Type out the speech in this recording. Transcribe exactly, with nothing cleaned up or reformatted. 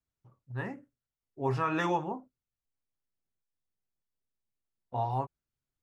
Ne? Orijinal Lego mu? Abi